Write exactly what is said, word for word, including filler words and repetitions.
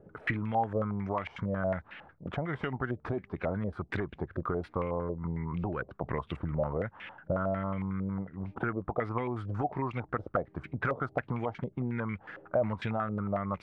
filmowym właśnie, ciągle chciałbym powiedzieć tryptyk, ale nie jest to tryptyk, tylko jest to duet po prostu filmowy, um, który by pokazywał z dwóch różnych perspektyw i trochę z takim właśnie innym emocjonalnym